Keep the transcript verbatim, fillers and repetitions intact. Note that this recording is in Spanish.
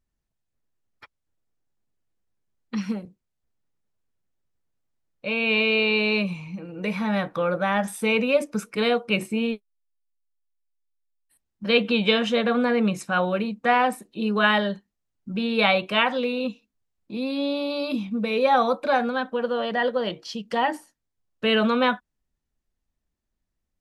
Eh, déjame acordar series, pues creo que sí. Drake y Josh era una de mis favoritas. Igual vi a iCarly y veía otra, no me acuerdo, era algo de chicas, pero no me